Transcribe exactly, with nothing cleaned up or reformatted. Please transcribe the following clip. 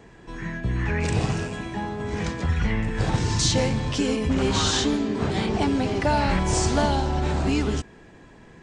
Check ignition and may God's love be with you.